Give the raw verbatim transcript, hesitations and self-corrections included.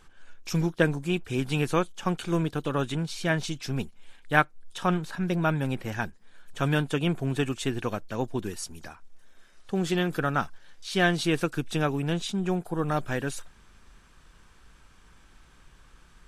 중국 당국이 베이징에서 천 킬로미터 떨어진 시안시 주민 약 천삼백만 명에 대한 전면적인 봉쇄 조치에 들어갔다고 보도했습니다. 통신은 그러나 시안시에서 급증하고 있는 신종 코로나 바이러스